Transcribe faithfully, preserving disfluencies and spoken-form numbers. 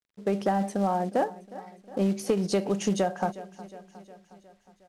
beklenti vardı. E, yükselecek, uçacak.